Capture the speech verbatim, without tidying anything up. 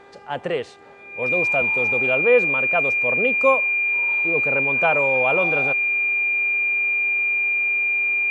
a tres os dous tantos do Vilalbés, marcados por Nico, tivo que remontar o Alondras